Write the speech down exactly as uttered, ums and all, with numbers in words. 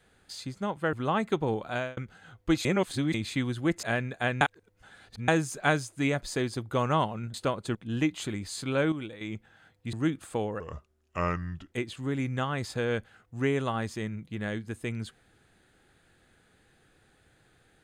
she's not very likable. Um, but she, obviously she was witty, and and as as the episodes have gone on, start to literally slowly you root for her, and it's really nice her realizing, you know, the things.